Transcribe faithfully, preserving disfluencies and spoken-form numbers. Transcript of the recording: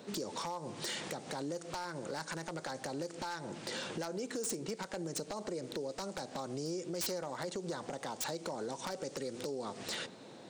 เกี่ยวข้องกับการเลือกตั้งและคณะกรรมการการเลือกตั้งเหล่านี้คือสิ่งที่พรรคการเมืองจะต้องเตรียมตัวตั้งแต่ตอนนี้ไม่ใช่รอให้ทุกอย่างประกาศใช้ก่อนแล้วค่อยไปเตรียมตัว